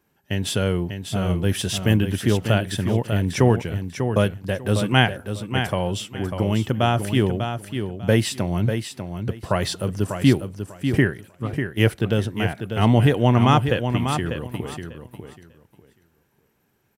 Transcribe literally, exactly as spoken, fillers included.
And so, and so um, they've suspended uh, they've the fuel suspended tax, the fuel in, tax in, Georgia, in Georgia, but that doesn't but matter. That doesn't matter because, because we're going to buy fuel, to buy fuel based on based on the price of the, the price fuel. Of the fuel. Period. Right. Period. If that doesn't matter, I'm gonna hit one of my pet peeves here real quick.